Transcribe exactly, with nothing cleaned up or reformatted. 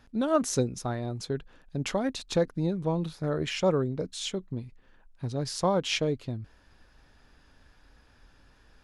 "Nonsense," I answered, and tried to check the involuntary shuddering that shook me, as I saw it shake him.